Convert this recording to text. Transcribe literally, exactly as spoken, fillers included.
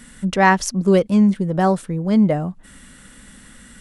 Drafts blew it in through the belfry window.